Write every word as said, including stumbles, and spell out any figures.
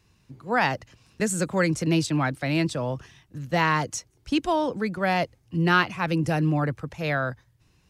regret, this is according to Nationwide Financial, that people regret not having done more to prepare